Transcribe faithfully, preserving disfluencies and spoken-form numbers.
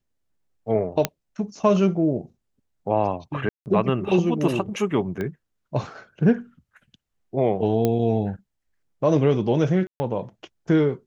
어. 밥 툭 사주고, 와, 그래? 고기 나는 한 번도 구워주고, 산 적이 없는데? 아, 그래? 어. 어, 나는 그래도 너네 생일 때마다 기트